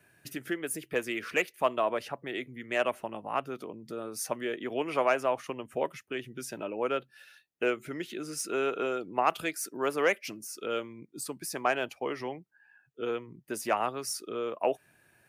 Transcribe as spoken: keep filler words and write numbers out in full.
ich den Film jetzt nicht per se schlecht fand, aber ich habe mir irgendwie mehr davon erwartet und äh, das haben wir ironischerweise auch schon im Vorgespräch ein bisschen erläutert. Äh, für mich ist es äh, äh, Matrix Resurrections, ähm, ist so ein bisschen meine Enttäuschung ähm, des Jahres, äh, auch